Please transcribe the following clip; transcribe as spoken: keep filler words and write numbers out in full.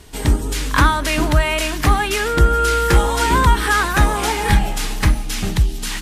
I'll be waiting for you.